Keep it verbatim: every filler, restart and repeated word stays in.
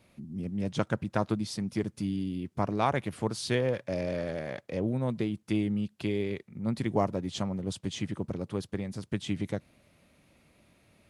mi, mi è già capitato di sentirti parlare, che forse è, è uno dei temi che non ti riguarda, diciamo, nello specifico per la tua esperienza specifica,